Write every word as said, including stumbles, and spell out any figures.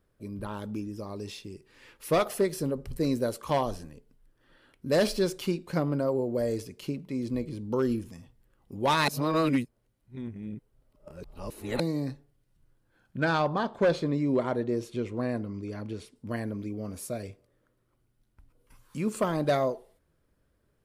and diabetes, all this shit. Fuck fixing the things that's causing it. Let's just keep coming up with ways to keep these niggas breathing. Why? Mm-hmm. Uh, now, my question to you out of this, just randomly, I just randomly want to say, you find out